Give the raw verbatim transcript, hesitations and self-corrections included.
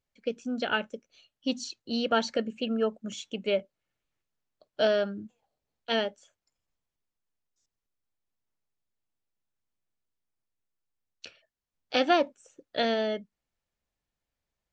tüketince artık hiç iyi başka bir film yokmuş gibi. Ee, evet. Evet. e,